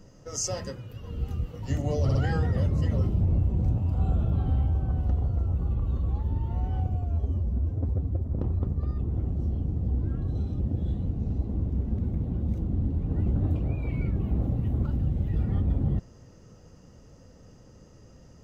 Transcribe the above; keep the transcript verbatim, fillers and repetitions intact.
In a second, you will hear and feel it.